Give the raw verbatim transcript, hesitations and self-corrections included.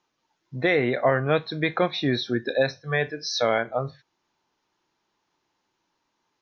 They are not to be confused with the estimated sign on